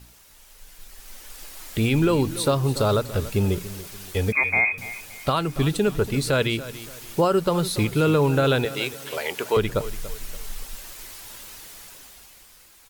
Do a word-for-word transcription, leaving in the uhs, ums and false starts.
టీంలో ఉత్సాహం చాలా తగ్గింది. ఎందుకంటే తాను పిలిచిన ప్రతిసారి వారు తమ సీట్లలో ఉండాలనేది క్లయింట్ కోరిక.